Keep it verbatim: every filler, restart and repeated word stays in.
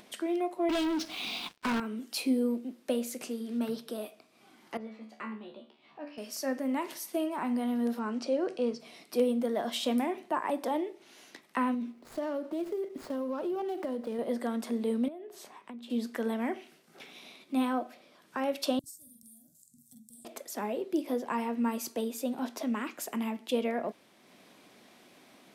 screen recordings um, to basically make it as if it's animating. Okay, so the next thing I'm going to move on to is doing the little shimmer that I done. Um, so this is so what you want to go do is go into Luminance and choose Glimmer. Now I've changed it a bit, sorry, because I have my spacing up to max and I have jitter up.